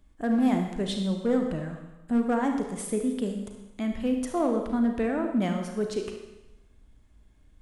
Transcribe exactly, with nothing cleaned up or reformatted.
A man pushing a wheelbarrow arrived at the city gate and paid toll upon a barrel of nails which it